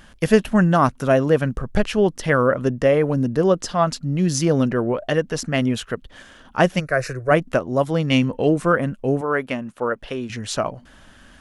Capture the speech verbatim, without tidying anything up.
If it were not that I live in perpetual terror of the day when the dilettante New Zealander will edit this manuscript, I think I should write that lovely name over and over again for a page or so.